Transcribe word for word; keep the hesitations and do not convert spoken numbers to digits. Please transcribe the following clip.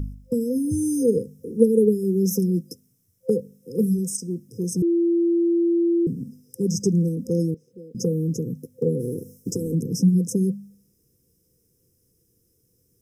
I right away was like, it, it has to be prison. I just did not believe what Joe and Jack or Joe and Dawson had said.